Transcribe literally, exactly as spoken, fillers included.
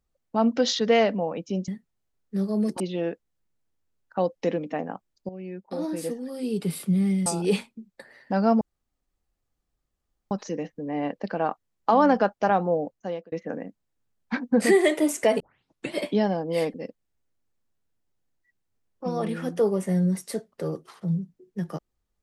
ワンプッシュでもう一日長持ち中香ってるみたいな、そういう香水です。すごいですね。長持ちですね。だから、合わなかったらもう最悪ですよね。確かに。嫌な匂いで。あ、ありがとうございます。ちょっと、うん、なんか、